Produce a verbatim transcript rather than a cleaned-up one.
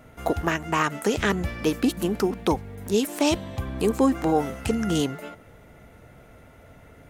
cuộc màn đàm với anh để biết những thủ tục, giấy phép, những vui buồn, kinh nghiệm.